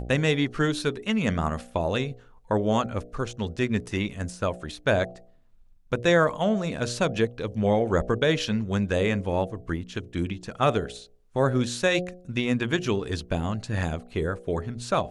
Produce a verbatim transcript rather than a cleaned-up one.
They may be proofs of any amount of folly or want of personal dignity and self-respect, but they are only a subject of moral reprobation when they involve a breach of duty to others, for whose sake the individual is bound to have care for himself.